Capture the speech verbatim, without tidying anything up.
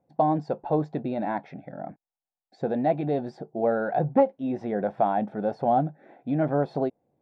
Spawn's supposed to be an action hero, so the negatives were a bit easier to find for this one. Universally,